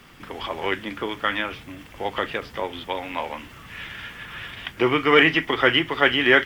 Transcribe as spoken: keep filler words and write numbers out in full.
Холодненького, конечно. О, как я стал взволнован. Да вы говорите, походи, походи, легче.